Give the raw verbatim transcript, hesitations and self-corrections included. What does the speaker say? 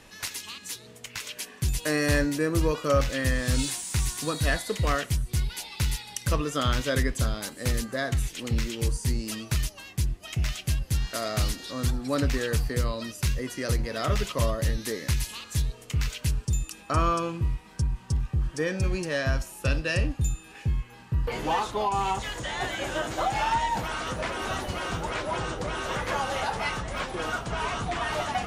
And then we woke up and went past the park a couple of times, had a good time. And that's when you will see um, on one of their films, A T L get out of the car and dance. Um, then we have Sunday. Walk off.